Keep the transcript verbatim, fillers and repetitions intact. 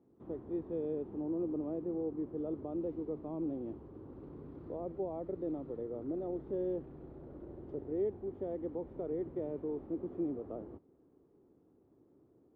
Factory से उन्होंने बनवाए थे वो अभी फ़िलहाल बंद है क्योंकि काम नहीं है, तो आपको ऑर्डर देना पड़ेगा। मैंने उससे रेट पूछा है कि बॉक्स का रेट क्या है, तो उसने कुछ नहीं बताया।